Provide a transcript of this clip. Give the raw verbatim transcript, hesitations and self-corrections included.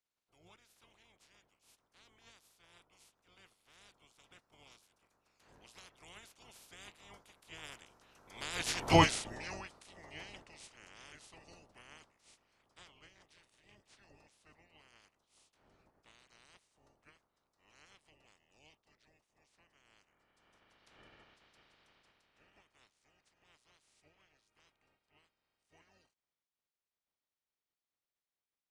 Os são rendidos, ameaçados e levados ao depósito. Os ladrões conseguem o que querem. Mais de dois mil e quinhentos reais são roubados, além de vinte e um celulares. Para a fuga, levam a moto de um funcionário. Uma das últimas ações da dupla foi o